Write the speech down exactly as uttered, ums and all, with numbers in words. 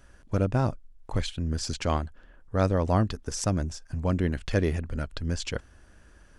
"What about?" questioned Missus John, rather alarmed at this summons, and wondering if Teddy had been up to mischief.